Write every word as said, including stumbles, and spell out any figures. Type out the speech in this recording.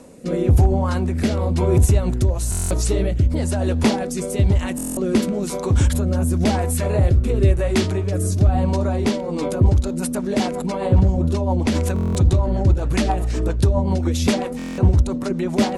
Моего андеграунда и тем, кто с всеми не залипают в системе, а делают музыку, что называется рэп. Передаю привет своему району, тому, кто доставляет к моему дому, тому, кто дома удобряет, потом угощает, тому, кто пробивает